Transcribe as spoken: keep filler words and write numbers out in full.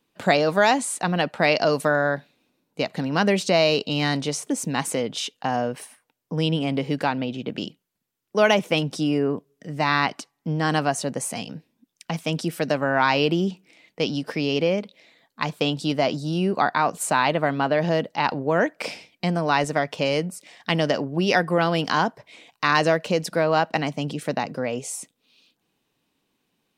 pray over us. I'm going to pray over the upcoming Mother's Day and just this message of leaning into who God made you to be. Lord, I thank you that none of us are the same. I thank you for the variety that you created. I thank you that you are outside of our motherhood at work in the lives of our kids. I know that we are growing up as our kids grow up, and I thank you for that grace.